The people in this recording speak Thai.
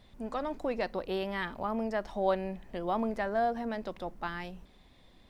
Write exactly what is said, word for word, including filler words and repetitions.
มึงก็ต้องคุยกับตัวเองอะว่ามึงจะทนหรือว่ามึงจะเลิกให้มันจบๆไป